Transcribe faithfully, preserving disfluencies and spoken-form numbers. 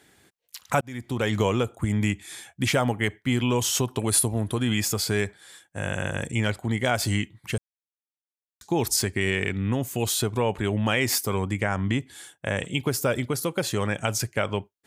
addirittura il gol, quindi diciamo che Pirlo sotto questo punto di vista, se eh, in alcuni casi c'è scorse che non fosse proprio un maestro di cambi, eh, in questa in questa occasione ha azzeccato